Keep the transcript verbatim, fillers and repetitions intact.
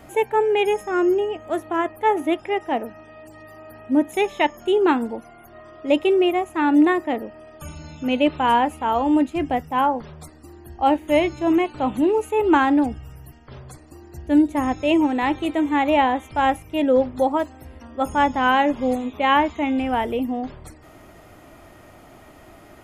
से कम मेरे सामने उस बात का जिक्र करो, मुझसे शक्ति मांगो लेकिन मेरा सामना करो, मेरे पास आओ, मुझे बताओ और फिर जो मैं कहूँ उसे मानो। तुम चाहते हो ना कि तुम्हारे आसपास के लोग बहुत वफादार हों, प्यार करने वाले हों,